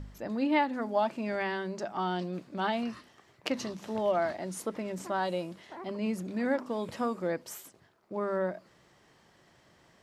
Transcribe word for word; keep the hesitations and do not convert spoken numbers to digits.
And we had her walking around on my kitchen floor and slipping and sliding, and these Miracle toe grips were